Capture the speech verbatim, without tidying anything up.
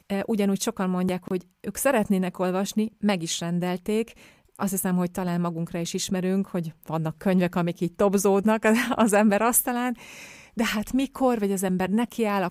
ugyanúgy sokan mondják, hogy ők szeretnének olvasni, meg is rendelték. Azt hiszem, hogy talán magunkra is ismerünk, hogy vannak könyvek, amik így tobzódnak az ember asztalán, de hát mikor, vagy az ember nekiáll,